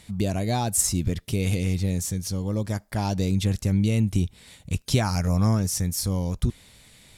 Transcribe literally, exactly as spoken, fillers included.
abbia ragazzi, perché cioè, nel senso, quello che accade in certi ambienti è chiaro, no? Nel senso, tu